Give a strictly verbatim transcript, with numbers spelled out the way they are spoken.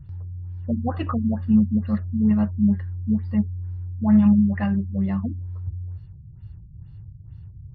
Zergatik kontatzen dut sortzile bat urte, baina munduko gehiago?